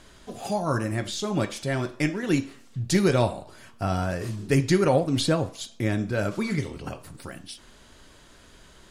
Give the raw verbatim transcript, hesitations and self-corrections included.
hard and have so much talent and really do it all. Uh, they do it all themselves. And, uh, well, you get a little help from friends.